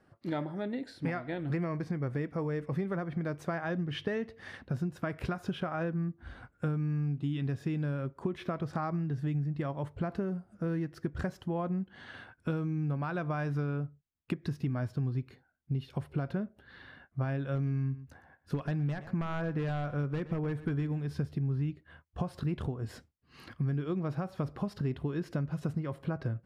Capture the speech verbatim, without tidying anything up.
Ja, machen wir nächstes Mal, ja, gerne. Reden wir mal ein bisschen über Vaporwave. Auf jeden Fall habe ich mir da zwei Alben bestellt. Das sind zwei klassische Alben, ähm, die in der Szene Kultstatus haben. Deswegen sind die auch auf Platte äh, jetzt gepresst worden. Ähm, normalerweise gibt es die meiste Musik nicht auf Platte, weil ähm, so ein Merkmal der äh, Vaporwave-Bewegung ist, dass die Musik post-retro ist. Und wenn du irgendwas hast, was post-retro ist, dann passt das nicht auf Platte.